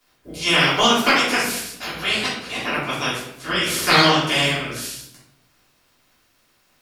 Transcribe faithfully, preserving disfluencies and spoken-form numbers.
Yeah, well, it's funny because we, we ended up with like three solid games